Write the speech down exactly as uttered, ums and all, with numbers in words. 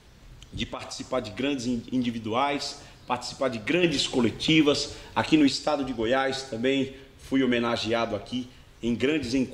de participar de grandes individuais, participar de grandes coletivas. Aqui no estado de Goiás também fui homenageado aqui em grandes encontros.